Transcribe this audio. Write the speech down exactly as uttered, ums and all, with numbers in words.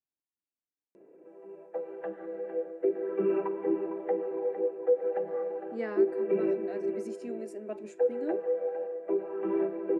Ja, können wir machen. Also die Besichtigung ist in Bad Springe.